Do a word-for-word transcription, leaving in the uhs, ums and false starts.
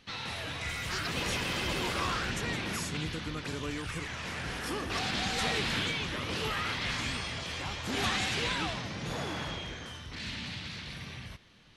死にたくなければよけろ。